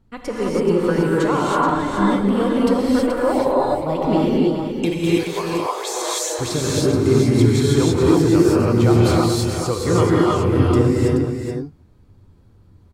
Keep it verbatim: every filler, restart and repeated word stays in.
Actively looking for a new job. Might be open to the perfect role, like me. eighty-eight percent of LinkedIn users don't have enough jobs, so if you're not